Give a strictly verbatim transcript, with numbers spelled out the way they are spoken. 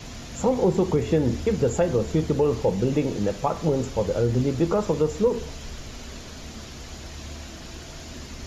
Some also questioned if the site was suitable for building in apartments for the elderly because of the slope.